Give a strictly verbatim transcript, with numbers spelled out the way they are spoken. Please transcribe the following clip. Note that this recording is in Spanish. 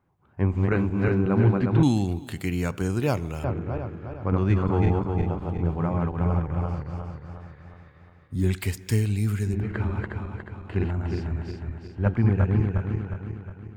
enfrente de la multitud que quería apedrearla, cuando dijo que me volaba la palabra. Y el que esté libre de pecado, que lance la primera arena.